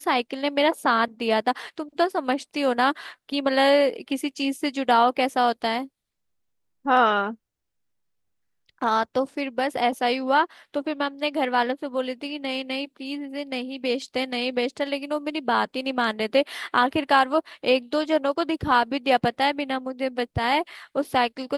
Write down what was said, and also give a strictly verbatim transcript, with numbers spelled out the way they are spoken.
Cycle ने मेरा साथ दिया था। तुम तो समझती हो ना कि मतलब किसी चीज से जुड़ाव कैसा होता है। हाँ। हाँ तो फिर बस ऐसा ही हुआ। तो फिर मैं अपने घर वालों से बोली थी कि नहीं नहीं प्लीज इसे नहीं बेचते नहीं बेचते, लेकिन वो मेरी बात ही नहीं मान रहे थे। आखिरकार वो एक दो जनों को दिखा भी दिया, पता है, बिना मुझे बताए उस साइकिल को